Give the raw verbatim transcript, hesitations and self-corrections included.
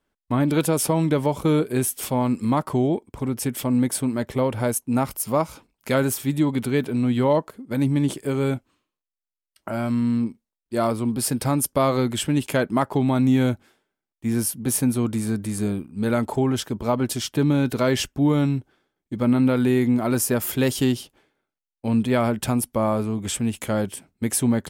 Mein dritter Song der Woche ist von Mako, produziert von Mix und McCloud, heißt Nachts wach. Geiles Video, gedreht in New York, wenn ich mich nicht irre. Ähm, ja, so ein bisschen tanzbare Geschwindigkeit, Mako-Manier. Dieses bisschen so, diese, diese melancholisch gebrabbelte Stimme, drei Spuren übereinanderlegen, alles sehr flächig. Und ja, halt tanzbar, so Geschwindigkeit. Mix und McCloud.